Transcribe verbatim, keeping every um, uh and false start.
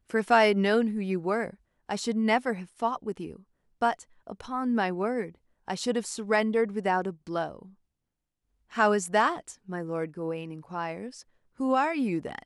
For if I had known who you were, I should never have fought with you, but, upon my word, I should have surrendered without a blow." "How is that?" my lord Gawain inquires. "Who are you then?"